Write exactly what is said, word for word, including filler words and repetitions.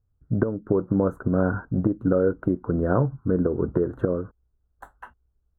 dong pud mosque madit loyo ki kunyao me lobo del col